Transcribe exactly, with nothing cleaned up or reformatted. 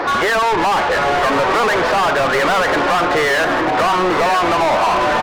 Gil Martin, from the thrilling saga of the American frontier, drums along the Mohawk.